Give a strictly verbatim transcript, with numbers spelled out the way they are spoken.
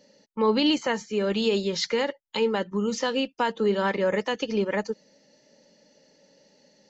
Mobilizazio horiei esker, hainbat buruzagi patu hilgarri horretatik libratu ziren.